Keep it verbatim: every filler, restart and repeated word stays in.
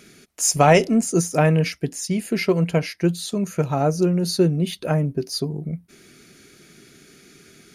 Zweitens ist eine spezifische Unterstützung für Haselnüsse nicht einbezogen.